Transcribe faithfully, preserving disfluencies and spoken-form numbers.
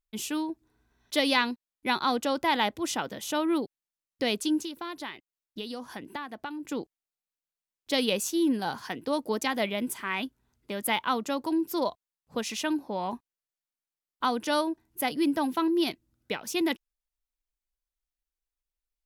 书，这样让澳洲带来不少的收入，对经济发展也有很大的帮助。这也吸引了很多国家的人才留在澳洲工作或是生活。澳洲在运动方面表现的